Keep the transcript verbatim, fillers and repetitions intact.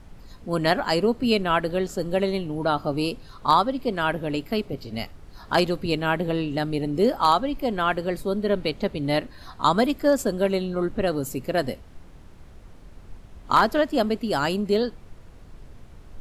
முன்னர் ஐரோப்பிய நாடுகள் செங்கடலின் ஊடாகவே ஆப்பிரிக்க நாடுகளை கைப்பற்றின. ஐரோப்பிய நாடுகளிடமிருந்து ஆப்பிரிக்க நாடுகள் சுதந்திரம் பெற்ற பின்னர் அமெரிக்க செங்கடலினுள் பிரவேசிக்கிறது. ஆயிரத்தி தொள்ளாயிரத்தி ஐம்பத்தி ஐந்தில்